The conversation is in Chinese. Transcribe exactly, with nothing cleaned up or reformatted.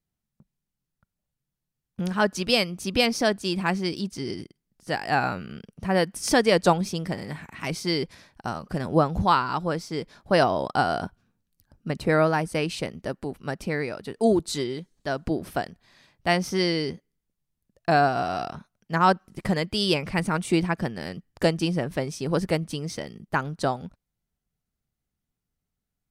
嗯，好，即便即便设计它是一直在，嗯，它的设计的中心可能还还是呃，可能文化啊，或者是会有呃 materialization 的部 material 就是物质的部分，但是呃，然后可能第一眼看上去，它可能跟精神分析或是跟精神当中